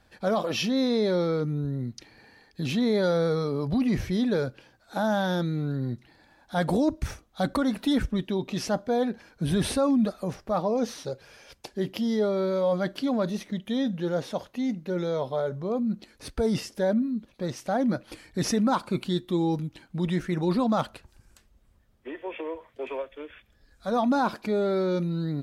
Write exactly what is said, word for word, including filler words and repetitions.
Alors, j'ai, euh, j'ai euh, au bout du fil un, un groupe, un collectif plutôt, qui s'appelle The Sound of Paros, et qui, euh, avec qui on va discuter de la sortie de leur album Space Time, Space Time. Et c'est Marc qui est au bout du fil. Bonjour Marc. Oui, bonjour. Bonjour à tous. Alors Marc, euh,